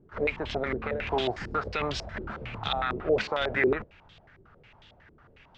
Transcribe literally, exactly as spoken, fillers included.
connected to the mechanical systems, um, also the